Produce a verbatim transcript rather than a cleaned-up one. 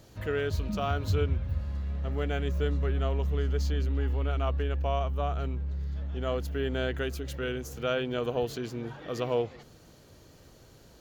career sometimes and and win anything, but you know, luckily this season we've won it and I've been a part of that, and you know, it's been uh, great to experience today, you know, the whole season as a whole.